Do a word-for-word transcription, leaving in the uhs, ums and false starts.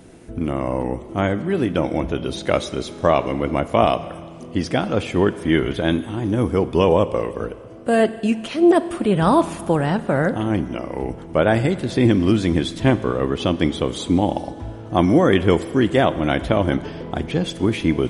No, I really don't want to discuss this problem with my father. He's got a short fuse, and I know he'll blow up over it. But you cannot put it off forever. I know, but I hate to see him losing his temper over something so small. I'm worried he'll freak out when I tell him I just wish he was